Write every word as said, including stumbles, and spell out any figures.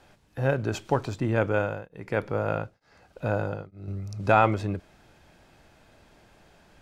Hè, de sporters die hebben, ik heb uh, uh, dames in de